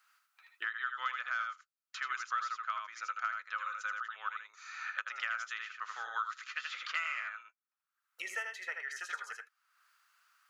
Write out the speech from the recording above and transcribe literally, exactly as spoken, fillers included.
You're, you're going to have two espresso coffees and a pack of donuts every morning at the gas station before work because you can. You said, too, that your sister was a